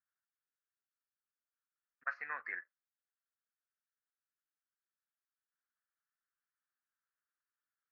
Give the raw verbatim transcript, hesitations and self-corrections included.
Más inútil.